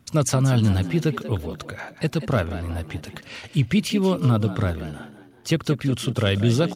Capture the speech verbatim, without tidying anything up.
Национальный напиток – водка. Это правильный напиток. И пить его надо правильно. Те, кто пьют с утра и без закуски,